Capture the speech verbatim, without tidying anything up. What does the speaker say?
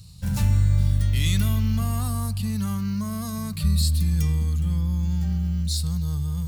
İnanmak, inanmak istiyorum sana.